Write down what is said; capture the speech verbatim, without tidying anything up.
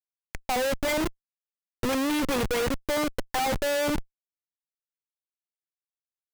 Sullivan, Louise Erases, Albert,